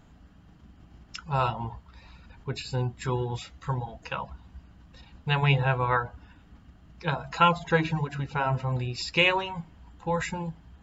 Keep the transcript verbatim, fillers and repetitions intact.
um, which is in joules per mole Kelvin. And then we have our uh, concentration, which we found from the scaling portion